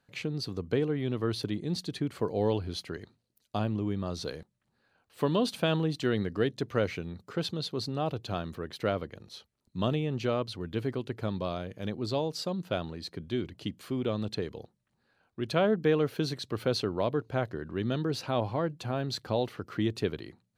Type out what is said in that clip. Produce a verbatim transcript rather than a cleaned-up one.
Sections of the Baylor University Institute for Oral History. I'm Louis Mazet. For most families during the Great Depression, Christmas was not a time for extravagance. Money and jobs were difficult to come by, and it was all some families could do to keep food on the table. Retired Baylor physics professor Robert Packard remembers how hard times called for creativity.